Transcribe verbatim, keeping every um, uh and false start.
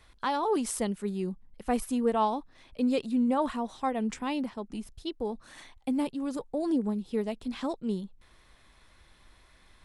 I always send for you if I see you at all, and yet you know how hard I'm trying to help these people, and that you are the only one here that can help me.